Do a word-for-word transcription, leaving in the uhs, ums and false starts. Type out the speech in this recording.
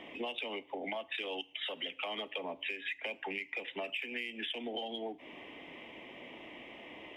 Внасям информация от съблекалната на ЦСКА по никакъв начин и не съм могъл